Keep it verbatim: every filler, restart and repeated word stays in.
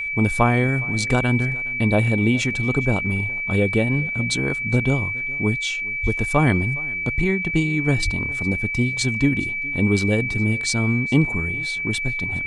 When the fire was got under, and I had leisure to look about me, I again observed the dog, which, with the fireman, appeared to be resting from the fatigues of duty, and was led to make some inquiries respecting him.